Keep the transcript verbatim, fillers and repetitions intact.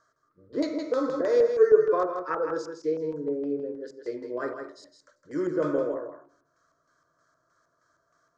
Get some bang for your buck out of the same name and the same likeness. Use them more.